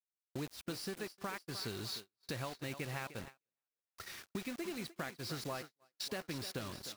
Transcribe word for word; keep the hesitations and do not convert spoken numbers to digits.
with specific practices to help make it happen. We can think of these practices like stepping stones.